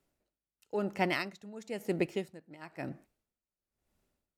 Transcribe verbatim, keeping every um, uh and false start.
Und keine Angst, du musst jetzt den Begriff nicht merken.